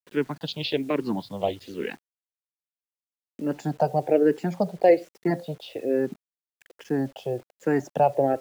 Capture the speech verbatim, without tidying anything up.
który faktycznie się bardzo mocno realizuje. Znaczy tak naprawdę ciężko tutaj stwierdzić, czy, czy co jest prawdą, a